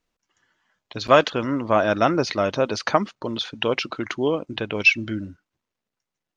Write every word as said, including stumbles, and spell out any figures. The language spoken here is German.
Des Weiteren war er Landesleiter des Kampfbundes für Deutsche Kultur und der Deutschen Bühnen.